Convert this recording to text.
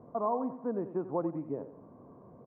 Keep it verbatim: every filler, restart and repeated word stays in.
God always finishes what he begins.